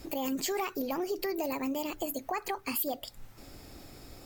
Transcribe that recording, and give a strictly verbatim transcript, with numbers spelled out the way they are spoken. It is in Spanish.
Entre anchura y longitud de la bandera es de cuatro a siete.